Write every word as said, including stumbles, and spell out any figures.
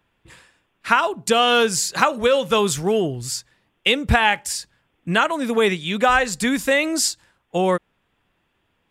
How does, how will those rules impact not only the way that you guys do things or